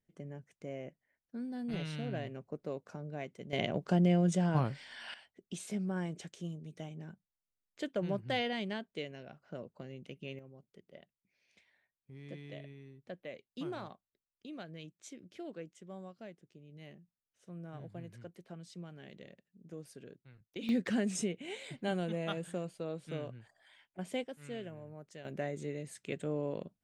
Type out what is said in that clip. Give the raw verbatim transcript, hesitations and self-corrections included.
てなくて、そんなうーね、将来ん。のことを考えてね、お金をじゃあ、はい。いっせんまんえん貯金みたいな、ちょっともったうんうん。いないなっていうのが、そう、個人的に思ってて。だって、へえ。だってはいはい。今今ね、いち今日が一番若い時にね、そんなおうん、ふんふん。金使って楽しまないでどうするうん。っていう感じなので、そうそううん、そう。ふん。ま、生活うするのもんうん。もちろん大事ですけど